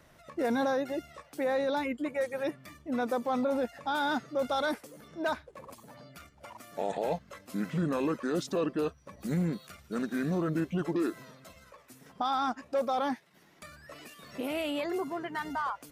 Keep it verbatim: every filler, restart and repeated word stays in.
என்னடா இது பேயெல்லாம் இட்லி கேக்குது, என்னத்த பண்றது? ஆ இதோ தரேன். இந்தா. ஆஹா, இட்லி நல்ல டேஸ்டா இருக்கு. ம், எனக்கு இன்னும் ரெண்டு இட்லி கொடு. ஆ இதோ தரேன். ஏய் எலும்பு கூண்டு நண்பா,